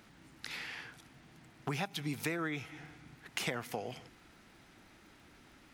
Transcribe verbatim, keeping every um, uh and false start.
We have to be very careful